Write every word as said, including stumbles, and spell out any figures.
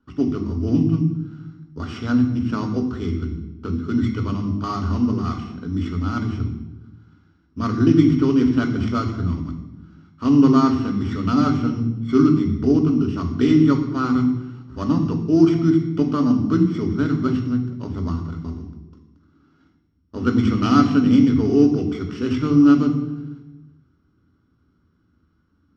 stond een gewoonte, waarschijnlijk niet zou opgeven ten gunste van een paar handelaars en missionarissen. Maar Livingstone heeft zijn besluit genomen. Handelaars en missionarissen zullen in boten de Zambezi opvaren vanaf de oostkust tot aan een punt zo ver westelijk als de watervallen. Als de missionarissen enige hoop op succes willen hebben,